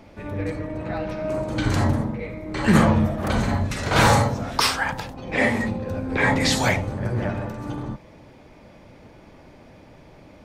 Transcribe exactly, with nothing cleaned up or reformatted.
Crap. Hey, back this way.